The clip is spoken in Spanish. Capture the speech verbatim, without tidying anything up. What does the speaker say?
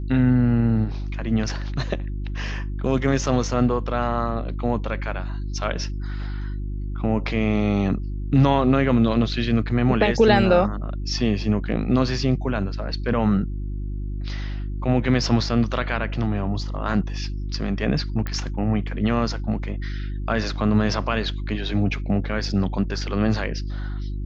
Mm, cariñosa. Como que me está mostrando otra, como otra cara, ¿sabes? Como que no, no digamos, no, no estoy diciendo que me Está moleste ni enculando. nada, sí, sino que no sé si enculando, ¿sabes? Pero mm, como que me está mostrando otra cara que no me había mostrado antes, ¿sí me entiendes? Como que está como muy cariñosa, como que a veces cuando me desaparezco, que yo soy mucho como que a veces no contesto los mensajes,